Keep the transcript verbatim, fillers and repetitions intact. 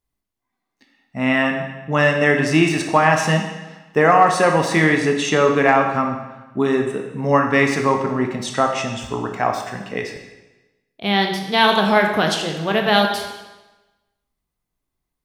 And when their disease is quiescent, there are several series that show good outcome with more invasive open reconstructions for recalcitrant cases. And now the hard question, what about